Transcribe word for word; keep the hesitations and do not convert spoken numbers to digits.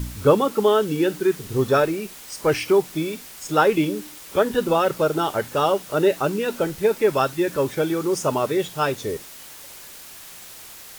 ગમકમાં નિયંત્રિત ધ્રુજારી, સ્પષ્ટોક્તિ, સ્લાઇડિંગ, કંઠદ્વાર પરના અટકાવ અને અન્ય કંઠ્ય કે વાદ્ય કૌશલ્યોનો સમાવેશ થાય છે.